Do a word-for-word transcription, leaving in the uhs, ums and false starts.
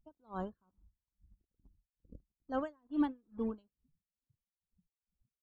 เรียบร้อยครับแล้วเวลาที่มันดูใน